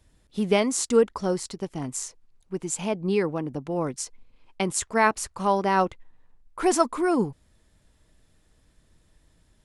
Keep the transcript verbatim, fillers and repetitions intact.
He then stood close to the fence, with his head near one of the boards, and Scraps called out, "Krizzle Kroo!"